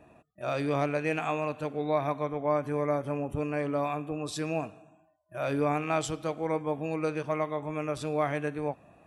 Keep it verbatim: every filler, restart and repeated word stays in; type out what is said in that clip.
يا أيها الذين آمنوا اتقوا الله حق تقاته ولا تموتن إلا وأنتم مسلمون يا أيها الناس اتقوا ربكم الذي خلقكم من نفس واحدة